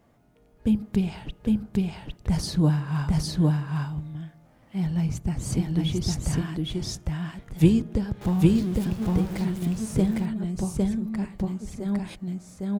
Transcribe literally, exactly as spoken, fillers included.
bem perto, bem perto da sua alma, da sua alma. Ela está sendo, ela está gestada, sendo gestada, vida após vida, vida, após encarnação, encarnação, encarnação, encarnação,